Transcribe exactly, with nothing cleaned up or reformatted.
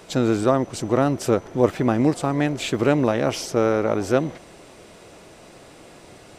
cincizeci de oameni cu siguranță vor fi mai mulți oameni și vrem la Iași să realizăm